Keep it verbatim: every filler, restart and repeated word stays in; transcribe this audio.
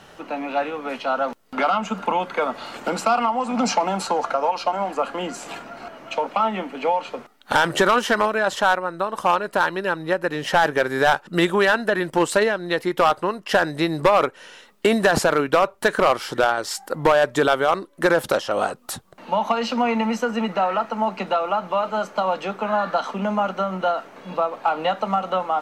بودم غریب و بیچاره گرم شد پروت کردم. امسر نماز بودم شانه‌ام سوخت کرد. حالا شانه‌ام زخمی است. چهار پنج انفجار شد. همچنان شماری از شهروندان خواهان تأمین امنیت در این شهر گردیده. میگویند در این پوسته امنیتی تا اکنون چندین بار این دست رویداد تکرار شده است. باید جلوی آن گرفته شود. ما خواهش ما اینه می‌سازیم دولت ما که دولت باید از توجه کنه در خون مردم، در امنیت مردم.